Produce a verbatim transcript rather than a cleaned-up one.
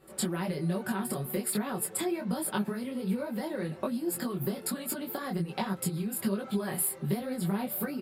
To ride at no cost on fixed routes, tell your bus operator that you're a veteran or use code V E T twenty twenty-five in the app to use Coda Plus. Veterans ride free